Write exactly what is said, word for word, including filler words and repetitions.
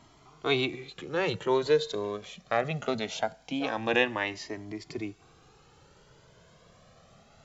no he now he closest to Arvin close to Shakti Amaran Maisen these three